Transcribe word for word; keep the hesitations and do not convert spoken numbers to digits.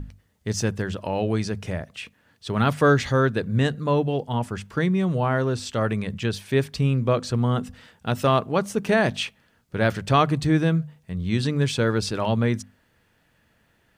It's that there's always a catch. So when I first heard that Mint Mobile offers premium wireless starting at just fifteen bucks a month, I thought, what's the catch? But after talking to them and using their service, it all made sense.